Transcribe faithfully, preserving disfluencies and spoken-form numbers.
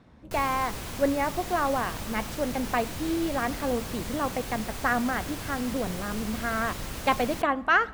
แกวันนี้พวกเราอ่ะนัดชวนกันไปที่ร้านคาราโอเกะที่เราไปกันประจำอ่ะที่ทางด่วนรามอินทราแกไปด้วยกันปะ